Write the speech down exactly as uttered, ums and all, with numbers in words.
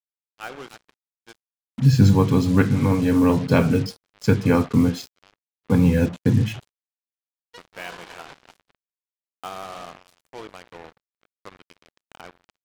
This is what was written on the emerald tablet, said the alchemist, when he had finished. Family time. Uh, holy Michael, from the, I